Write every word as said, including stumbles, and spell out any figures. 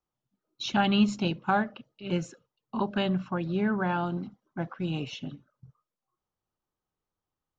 Shawnee State Park is open for year-round recreation.